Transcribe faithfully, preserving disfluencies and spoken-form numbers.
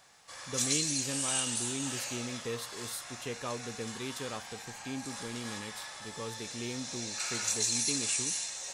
The main reason why I'm doing this gaming test is to check out the temperature after fifteen to twenty minutes, because they claim to fix the heating issue.